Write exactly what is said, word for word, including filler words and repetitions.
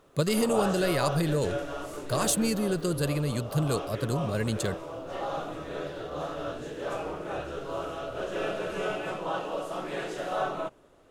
పదిహేను వందల యాభైలో కాశ్మీరీలతో జరిగిన యుద్ధంలో అతడు మరణించాడు.